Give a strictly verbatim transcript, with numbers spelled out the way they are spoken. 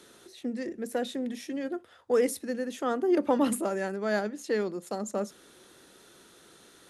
Şimdi mesela şimdi düşünüyorum, o esprileri şu anda yapamazlar yani bayağı bir şey olur, sansasyon